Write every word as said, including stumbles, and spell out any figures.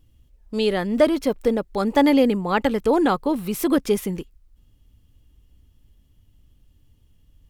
మీరందరూ చెప్తున్న పొంతనలేని మాటలతో నాకు విసుగొచ్చేసింది.